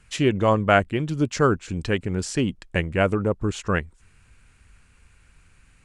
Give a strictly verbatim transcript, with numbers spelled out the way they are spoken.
She had gone back into the church and taken a seat and gathered up her strength.